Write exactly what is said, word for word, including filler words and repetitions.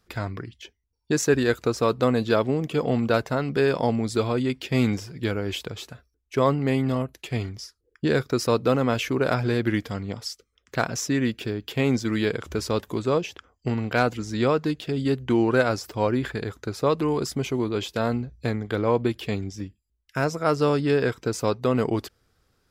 کمبریج. یه سری اقتصاددان جوون که عمدتاً به آموزه‌های کینز گرایش داشتن. جان مینارد کینز یه اقتصاددان مشهور اهل بریتانیا است. تأثیری که کینز روی اقتصاد گذاشت اونقدر زیاده که یه دوره از تاریخ اقتصاد رو اسمشو گذاشتن انقلاب کینزی. از قضای اقتصاددان اوت